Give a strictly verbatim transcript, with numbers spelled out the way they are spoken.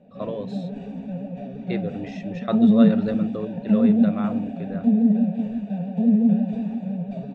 خلاص كبر، مش مش حد صغير زي ما أنت قُلت اللي هو يبدأ معاهم وكده يعني.